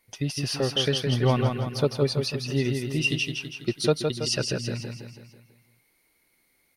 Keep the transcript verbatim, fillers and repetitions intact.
двести сорок шесть миллионов пятьсот восемьдесят девять тысяч пятьсот пятьдесят один.